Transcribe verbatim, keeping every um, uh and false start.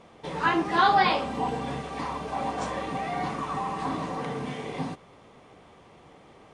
I'm going.